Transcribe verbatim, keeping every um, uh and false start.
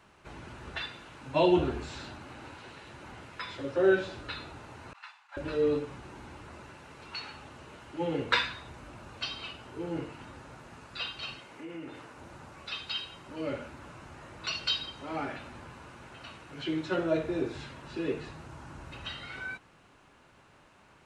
boulders. So first, I do boom, boom, boom, four, five. Make sure you turn it like this. Six.